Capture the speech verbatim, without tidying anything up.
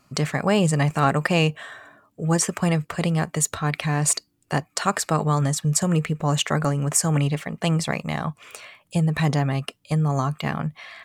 different ways. And I thought, okay, what's the point of putting out this podcast that talks about wellness when so many people are struggling with so many different things right now in the pandemic, in the lockdown?